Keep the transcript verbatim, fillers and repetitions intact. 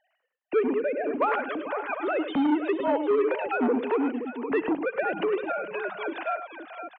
โดยมีรายงานว่าจังหวะขับไล่ที่ได้ออกโดยพนักงานบนถนนได้ถูกประกาศโดยทางเดินบางครั้ง